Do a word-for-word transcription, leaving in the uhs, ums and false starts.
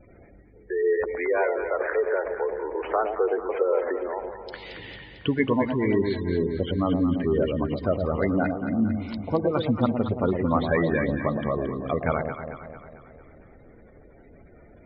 de enviar tarjetas por los santos y cosas así, ¿no? Tú que conoces eh, personalmente a su majestad, a la reina, ¿cuál de las infantas se parece más a ella en cuanto al, al carácter?